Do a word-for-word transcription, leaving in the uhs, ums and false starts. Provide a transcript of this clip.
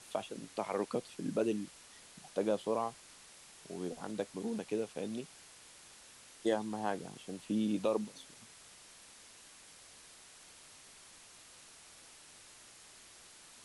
عشان التحركات في البادل محتاجة سرعة ويبقى عندك مرونة كده، فاهمني؟ دي أهم حاجة عشان في ضرب.